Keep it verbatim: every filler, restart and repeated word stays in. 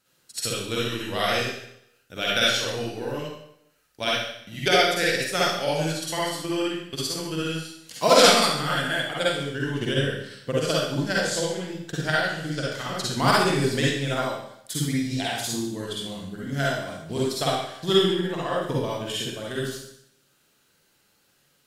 to literally riot, and like that's your whole world. Like you gotta take. It's not all his responsibility, but some of it is. Oh yeah, I'm not denying that. I definitely agree with you there. But it's like we've had so many catastrophes at concerts. My thing is making it out to be the absolute worst one. Where you have like Woodstock, literally reading an article about this shit. Like there's